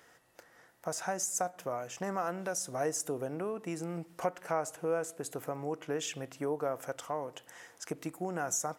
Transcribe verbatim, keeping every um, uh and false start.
Was heißt Sattva? Ich nehme an, das weißt du. Wenn du diesen Podcast hörst, bist du vermutlich mit Yoga vertraut. Es gibt die Gunas,